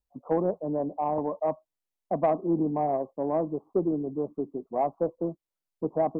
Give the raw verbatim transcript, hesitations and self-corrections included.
Dakota, and then Iowa up about eighty miles. The largest city in the district is Rochester, which happens